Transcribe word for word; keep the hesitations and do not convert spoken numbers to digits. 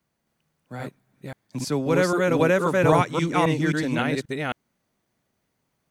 Right? Yeah. And so whatever whatever brought you in here tonight,